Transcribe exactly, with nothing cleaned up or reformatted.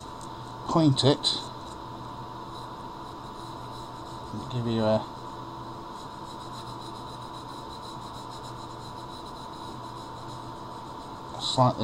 point it and give you a slightly